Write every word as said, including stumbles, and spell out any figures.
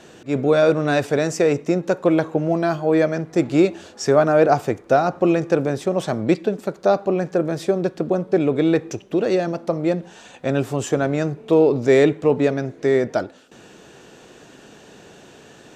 Que puede haber una diferencia distinta con las comunas, obviamente, que se van a ver afectadas por la intervención o se han visto afectadas por la intervención de este puente en lo que es la estructura y además también en el funcionamiento de él propiamente tal.